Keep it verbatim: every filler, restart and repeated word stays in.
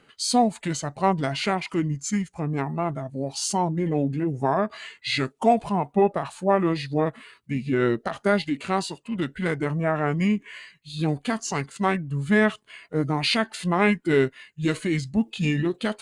Sauf que ça prend de la charge cognitive, premièrement, d'avoir cent mille onglets ouverts. Je comprends pas, parfois, là, je vois des euh, partages d'écran, surtout depuis la dernière année, ils ont quatre cinq fenêtres d'ouvertes. Euh, dans chaque fenêtre, euh, il y a Facebook qui est là quatre